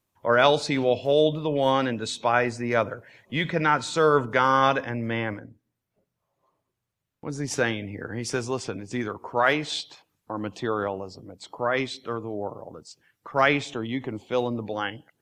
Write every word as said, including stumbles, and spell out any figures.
or else he will hold to the one and despise the other. You cannot serve God and mammon. What is he saying here? He says, listen, it's either Christ or materialism. It's Christ or the world. It's Christ or you can fill in the blank.